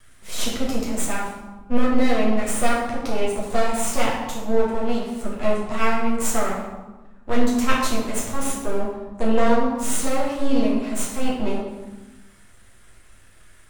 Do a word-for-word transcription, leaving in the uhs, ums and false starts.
She pitied herself, not knowing that self-pity is the first step toward relief from overpowering sorrow. When detachment is possible, the long, slow healing has freed me